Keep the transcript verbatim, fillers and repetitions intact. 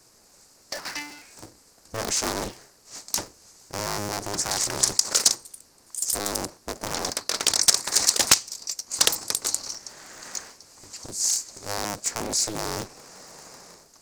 Actually, um, nothing's happening. So, let's uh, try to see.